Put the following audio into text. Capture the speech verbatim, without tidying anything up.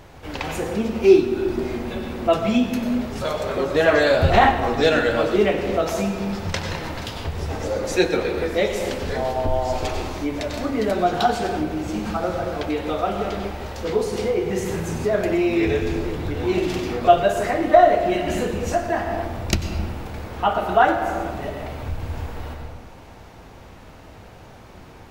هنسميه A. طب B اوردينري. ها؟ اوردينري. اوردينري. طب C اكسترا. اكسترا. اه يبقى كل لما الهاشرة بيزيد حضرتك او بيتغير تبص تلاقي الديستنس بتعمل ايه؟ بتقل. طب بس خلي بالك هي الديستنس دي ثابته؟ حاطه في لايت؟